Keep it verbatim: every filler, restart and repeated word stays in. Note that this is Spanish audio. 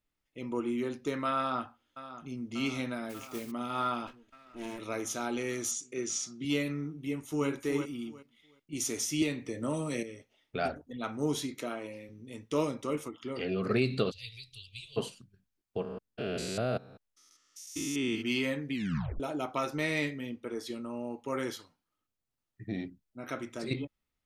en Bolivia el tema indígena, el tema eh, raizal es, es bien, bien fuerte y, y se siente, ¿no? Eh, Claro. en la música, en, en todo, en todo el folclore. En los ritos, hay ritos vivos por ah, Y bien, bien. La, La Paz me, me impresionó por eso. ujú. Una capital bien. Sí,